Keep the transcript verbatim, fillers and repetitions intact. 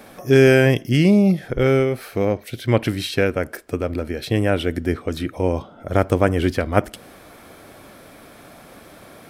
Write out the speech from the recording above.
I przy czym oczywiście, tak dodam dla wyjaśnienia, że gdy chodzi o ratowanie życia matki,